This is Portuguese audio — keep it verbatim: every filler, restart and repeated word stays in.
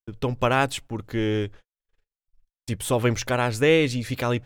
estão parados porque tipo, só vem buscar às dez e fica ali